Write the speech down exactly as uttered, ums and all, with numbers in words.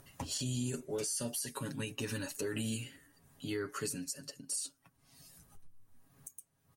He was subsequently given a thirty-year prison sentence.